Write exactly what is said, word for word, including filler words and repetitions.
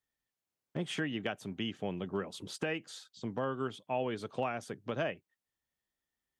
make sure you've got some beef on the grill. Some steaks, some burgers, always a classic. But hey,